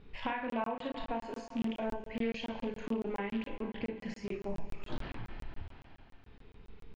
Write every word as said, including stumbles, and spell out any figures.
Frage lautet, was ist mit europäischer Kultur gemeint und gibt es sie überhaupt?